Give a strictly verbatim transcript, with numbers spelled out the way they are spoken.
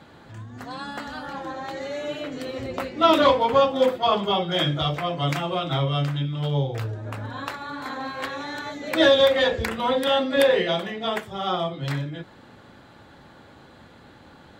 Nalo baba kufamba menta famba n'abana bamino. Yelegeti nonyane aminga same.